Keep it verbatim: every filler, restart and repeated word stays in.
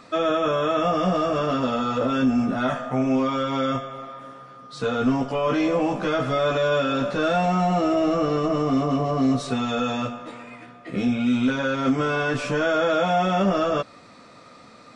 أحوى سنقرئك فلا تنسى إلا ما شاء